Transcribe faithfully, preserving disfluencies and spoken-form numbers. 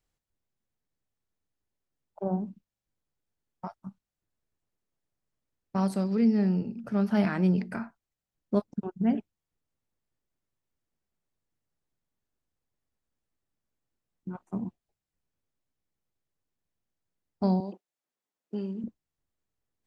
어, 맞아. 우리는 그런 사이 아니니까. 너무 좋은데? 맞아. 어, 음.